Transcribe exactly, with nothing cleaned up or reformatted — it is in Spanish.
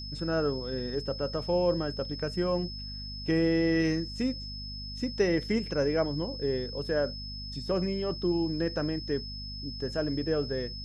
mencionar eh, esta plataforma, esta aplicación, que sí, sí te filtra, digamos, ¿no? Eh, o sea, si sos niño, tú netamente te salen videos de